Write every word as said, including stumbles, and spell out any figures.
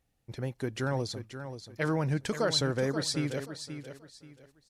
to make good journalism. Everyone who took our survey received